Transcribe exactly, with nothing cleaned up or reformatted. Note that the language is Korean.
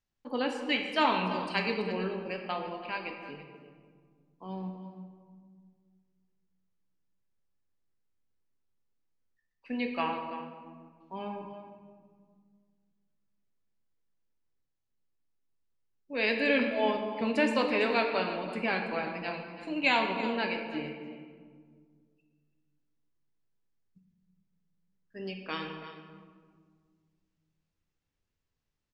그럴 수도 있죠. 하면서 자기도 모르고 그랬다고 그렇게 하겠지. 어, 그니까. 어, 뭐 애들을 뭐 경찰서 데려갈 거야, 뭐 어떻게 할 거야. 그냥 훈계하고 끝나겠지. 그니까.